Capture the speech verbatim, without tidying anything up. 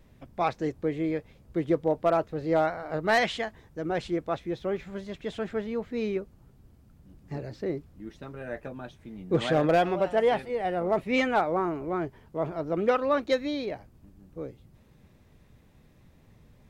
a pasta, depois ia, depois ia para o aparato, fazia a mecha, da mecha ia para as fiações, fazia as fiações, fazia o fio. Era assim. E o estambre era aquele mais fininho? O estambre era uma bateria assim, era lã fina, lã, lã, lã, a melhor lã que havia. Uhum. Pois.